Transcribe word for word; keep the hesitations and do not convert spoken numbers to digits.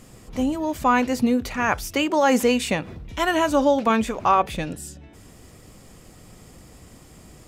Then you will find this new tab, Stabilization, and it has a whole bunch of options.